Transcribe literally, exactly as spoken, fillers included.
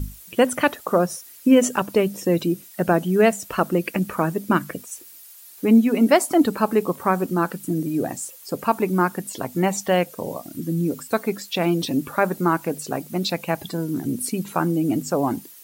Let's cut across. Here's update thirty about U S public and private markets. When you invest into public or private markets in the U S, so public markets like NASDAQ or the New York Stock Exchange and private markets like venture capital and seed funding and so on,